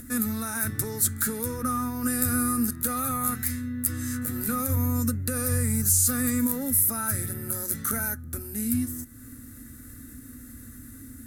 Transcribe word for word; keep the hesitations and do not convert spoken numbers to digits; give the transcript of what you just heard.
And light pulls a coat on in the dark. Another day, the same old fight, another crack beneath